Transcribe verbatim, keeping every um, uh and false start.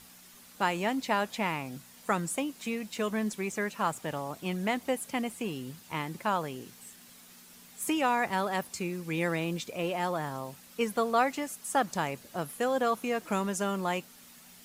by Yunchao Chang from Saint Jude Children's Research Hospital in Memphis, Tennessee, and colleagues. C R L F two rearranged A L L is the largest subtype of Philadelphia chromosome-like